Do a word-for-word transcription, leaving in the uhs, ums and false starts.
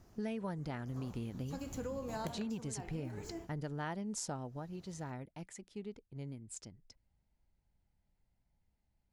Lay one down immediately. The genie disappeared, and Aladdin saw what he desired executed in an instant.